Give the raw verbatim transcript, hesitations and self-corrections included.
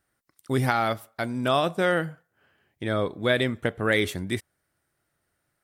we have another, you know, wedding preparation. This